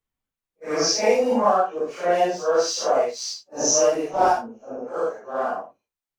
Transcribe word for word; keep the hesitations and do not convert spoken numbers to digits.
It was faintly marked with transverse stripes and slightly flattened from the perfect ground.